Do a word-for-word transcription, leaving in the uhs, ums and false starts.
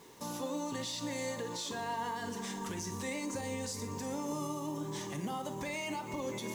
Foolish little child, crazy things I used to do, and all the pain I put you